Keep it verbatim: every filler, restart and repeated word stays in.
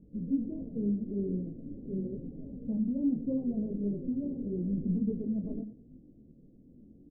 Instituto, eh, eh, cambiamos toda la regulativa, el instituto tenía para